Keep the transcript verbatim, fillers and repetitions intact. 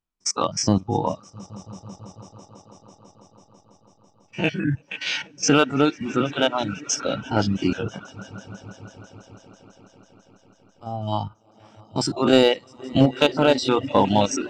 すか、その子は。それはどの、どのくらいなんですか、初めて行かれた。ああ、もうそこで、もう一回トライしようとは思わず。